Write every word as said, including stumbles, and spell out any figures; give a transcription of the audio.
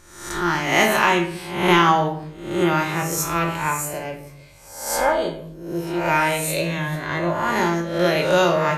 Uh, as I now, you know, I have this podcast that I've started with you guys, and I don't want to, like, oh, I